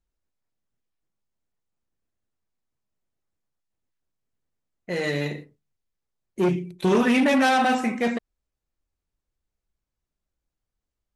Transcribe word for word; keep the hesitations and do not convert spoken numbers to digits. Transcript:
Eh, y tú dime nada más en qué